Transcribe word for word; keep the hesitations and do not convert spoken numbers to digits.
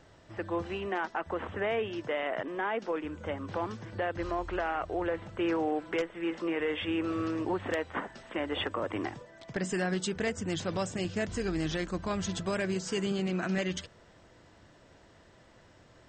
Hercegovina, ako sve ide najboljim tempom, da bi mogla ulaziti u bezvizni režim usred sljedeće godine. Predsjedavajući predsjedništva Bosne i Hercegovine Željko Komšić boravi u Sjedinjenim Američkim